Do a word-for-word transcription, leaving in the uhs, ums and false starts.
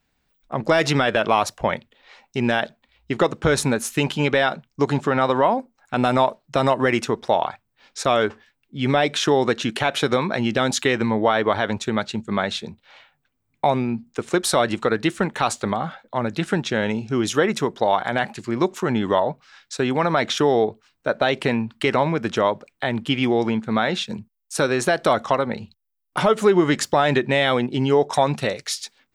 I'm glad you made that last point, in that you've got the person that's thinking about looking for another role and they're not they're not ready to apply. So you make sure that you capture them and you don't scare them away by having too much information. On the flip side, you've got a different customer on a different journey who is ready to apply and actively look for a new role. So you want to make sure that they can get on with the job and give you all the information. So there's that dichotomy. Hopefully we've explained it now in, in your context,